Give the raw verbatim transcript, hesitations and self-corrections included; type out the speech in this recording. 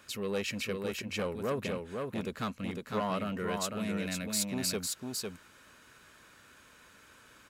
relationship, relationship with Joe with Rogan, Joe Rogan, who the company, the company brought under its wing in an exclusive, exclusive